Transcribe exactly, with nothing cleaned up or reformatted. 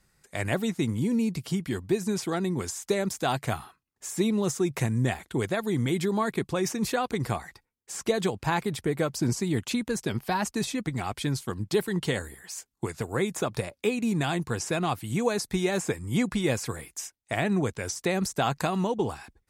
and everything you need to keep your business running with Stamps dot com. Seamlessly connect with every major marketplace and shopping cart. Schedule package pickups and see your cheapest and fastest shipping options from different carriers, with rates up to eighty-nine percent off U S P S and U P S rates. And with the Stamps dot com mobile app,